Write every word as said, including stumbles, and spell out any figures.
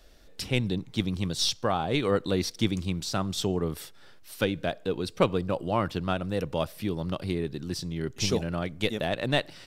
attendant giving him a spray, or at least giving him some sort of feedback that was probably not warranted. Mate, I'm there to buy fuel. I'm not here to listen to your opinion, sure. and I get yep. that. And that